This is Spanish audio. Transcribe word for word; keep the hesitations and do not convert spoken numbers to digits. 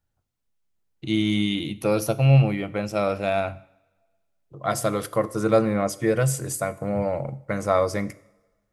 Y, y todo está como muy bien pensado, o sea, hasta los cortes de las mismas piedras están como pensados en